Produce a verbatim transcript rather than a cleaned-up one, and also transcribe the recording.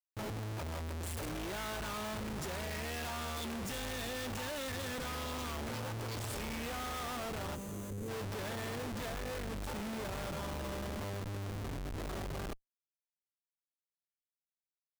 Siya Ram Jai Ram Jai Jai Ram, Siya Ram Jai Jai Siya Ram.